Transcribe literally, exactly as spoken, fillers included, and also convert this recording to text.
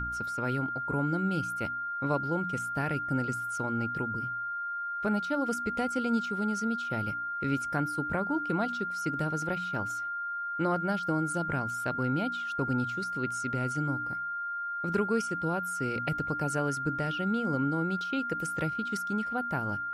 в своем укромном месте, в обломке старой канализационной трубы. Поначалу воспитатели ничего не замечали, ведь к концу прогулки мальчик всегда возвращался. Но однажды он забрал с собой мяч, чтобы не чувствовать себя одиноко. В другой ситуации это показалось бы даже милым, но мячей катастрофически не хватало,